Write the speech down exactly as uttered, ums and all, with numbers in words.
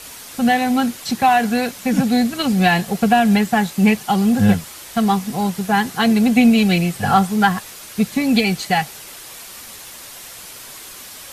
Pınar Hanım'ın çıkardığı sesi duydunuz mu yani? O kadar mesaj net alındı evet. ki tamam oldu, ben annemi dinleyeyim en iyisi. Evet. Aslında bütün gençler